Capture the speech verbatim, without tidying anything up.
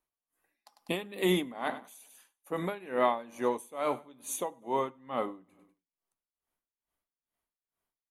In Emacs, familiarize yourself with subword mode.